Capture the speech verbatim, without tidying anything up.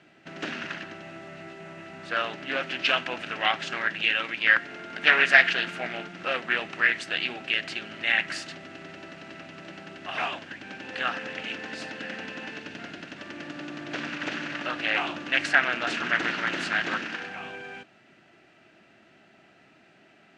So you have to jump over the rocks in order to get over here. But there is actually a formal, uh, real bridge that you will get to next. Oh my god, I hate this. Okay, next time I must remember to bring the sniper.